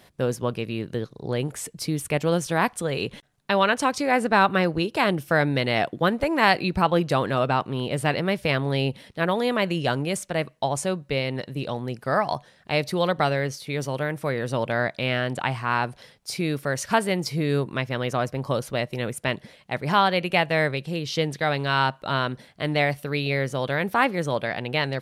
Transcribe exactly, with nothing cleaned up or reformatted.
Those will give you the links to schedule this directly. I want to talk to you guys about my weekend for a minute. One thing that you probably don't know about me is that in my family, not only am I the youngest, but I've also been the only girl. I have two older brothers, two years older and four years older, and I have two first cousins who my family's always been close with. You know, we spent every holiday together, vacations growing up, um, and they're three years older and five years older. And again, they're